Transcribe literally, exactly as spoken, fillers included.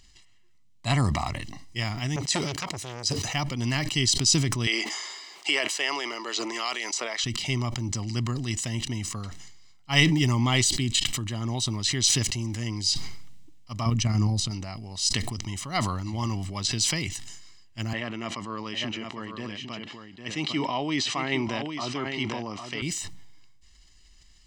better about it. Yeah, I think two, a couple things that happened in that case specifically. He had family members in the audience that actually came up and deliberately thanked me for, I, you know, my speech for John Olson was, here's fifteen things about John Olson that will stick with me forever. And one of was his faith. And I had enough of a relationship where he did it. But I think you always find that other people of faith